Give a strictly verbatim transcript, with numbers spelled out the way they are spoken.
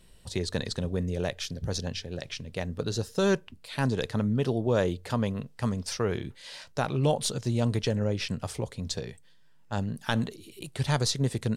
is going to, is going to win the election, the presidential election again. But there's a third candidate, kind of middle way, coming coming through that lots of the younger generation are flocking to. Um, and it could have a significant